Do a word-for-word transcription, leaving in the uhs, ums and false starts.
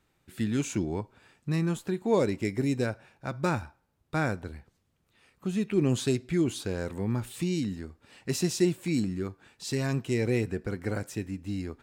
Figlio suo, nei nostri cuori che grida Abbà, Padre. Così tu non sei più servo, ma figlio, e se sei figlio, sei anche erede per grazia di Dio,